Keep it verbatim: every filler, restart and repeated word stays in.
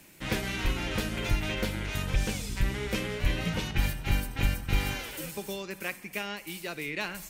Un poco de práctica y ya verás